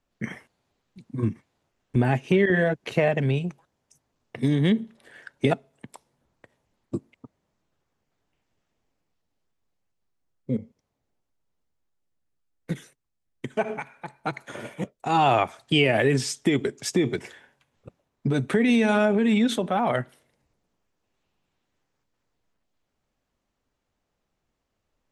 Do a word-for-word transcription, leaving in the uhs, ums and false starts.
My Hero Academy. Mm-hmm. Yep. Oh, yeah, it's stupid, stupid, but pretty, uh, pretty useful power.